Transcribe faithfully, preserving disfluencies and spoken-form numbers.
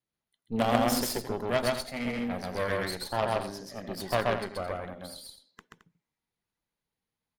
Non-cyclical breast pain has various causes and is hard to diagnose.